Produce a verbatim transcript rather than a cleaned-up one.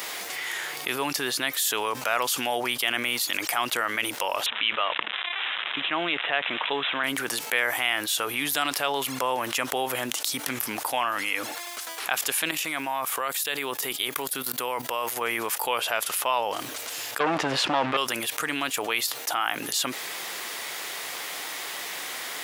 You'll go into this next sewer, battle some more weak enemies, and encounter a mini-boss, Bebop. He can only attack in close range with his bare hands, so use Donatello's bow and jump over him to keep him from cornering you. After finishing him off, Rocksteady will take April through the door above, where you of course have to follow him. Going to the small building is pretty much a waste of time. There's some